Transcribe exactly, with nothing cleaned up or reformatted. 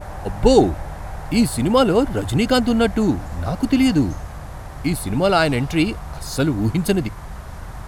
అబ్బో! ఈ సినిమాలో రజనీకాంత్ ఉన్నట్టు నాకు తెలియదు. ఈ సినిమాలో ఆయన ఎంట్రీ అస్సలు ఊహించనిది.